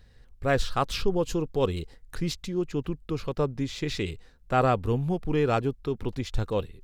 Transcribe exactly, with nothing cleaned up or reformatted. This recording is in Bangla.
প্রায় সাতশো বছর পরে, খ্রিষ্টীয় চতুর্থ শতাব্দীর শেষে, তারা ব্রহ্মপুরে রাজত্ব প্রতিষ্ঠা করে।